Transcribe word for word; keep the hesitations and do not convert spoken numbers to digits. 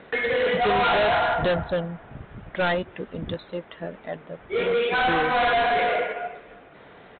Gilbert Duncan tried to intercept her at the port gate.